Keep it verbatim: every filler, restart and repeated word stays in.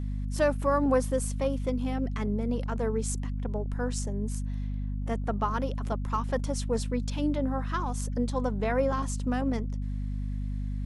So firm was this faith in him and many other respectable persons, that the body of the prophetess was retained in her house until the very last moment.